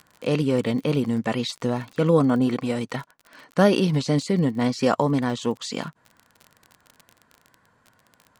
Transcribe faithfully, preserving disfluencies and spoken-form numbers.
eliöiden elinympäristöä ja luonnonilmiöitä tai ihmisen synnynnäisiä ominaisuuksia.